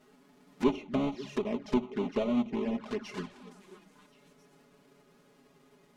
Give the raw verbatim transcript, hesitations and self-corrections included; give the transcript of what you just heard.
Which bus should I take to Jalan Jaya Taxi?